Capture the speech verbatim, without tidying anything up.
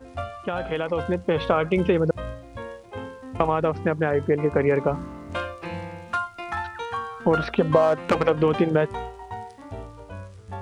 क्या खेला था उसने स्टार्टिंग से ही, मतलब कमा था उसने अपने आईपीएल के करियर का। और उसके बाद तो मतलब दो तीन मैच